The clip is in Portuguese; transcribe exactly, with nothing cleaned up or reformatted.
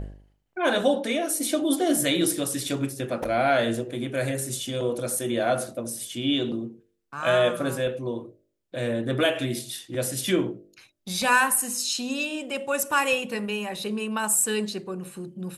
Cara, eu voltei a assistir alguns desenhos que eu assisti há muito tempo atrás. Eu peguei pra reassistir outras seriados que eu tava assistindo. É, por Ah, exemplo, é, The Blacklist. Já assistiu? já assisti, depois parei também. Achei meio maçante depois no, fu- no